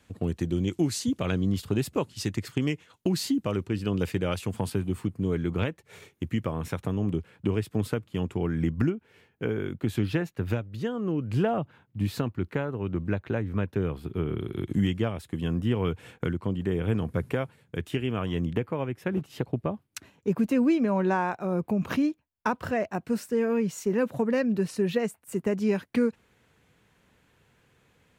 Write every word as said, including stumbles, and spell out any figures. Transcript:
qui ont été données aussi par la ministre des Sports, qui s'est exprimée aussi par le président de la Fédération française de foot, Noël Le Graët, et puis par un certain nombre de, de responsables qui entourent les Bleus, euh, que ce geste va bien au-delà du simple cadre de Black Lives Matter, euh, eu égard à ce que vient de dire euh, le candidat R N en PACA, euh, Thierry Mariani. D'accord avec ça, Laetitia Kroupa ? Écoutez, oui, mais on l'a euh, compris après, a posteriori. C'est le problème de ce geste, c'est-à-dire que